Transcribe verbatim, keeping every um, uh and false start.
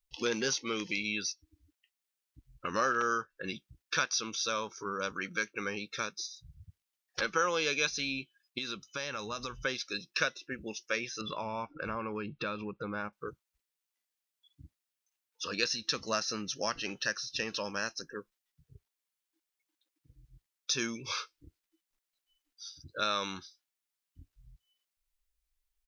in this movie he's a murderer, and he cuts himself for every victim he cuts. And apparently, I guess he he's a fan of Leatherface because he cuts people's faces off, and I don't know what he does with them after. So I guess he took lessons watching Texas Chainsaw Massacre two. um,